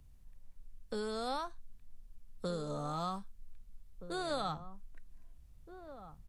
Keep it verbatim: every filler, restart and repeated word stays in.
鹅鹅鹅鹅